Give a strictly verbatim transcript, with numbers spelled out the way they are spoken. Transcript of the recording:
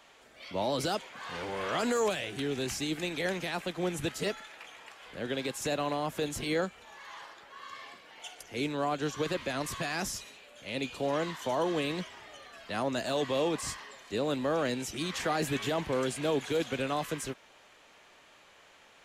Ball is up. We're underway here this evening. Guerin Catholic wins the tip. They're going to get set on offense here. Hayden Rogers with it. Bounce pass. Andy Corin, far wing. Down the elbow. It's Dylan Murrins. He tries the jumper. Is no good, but an offensive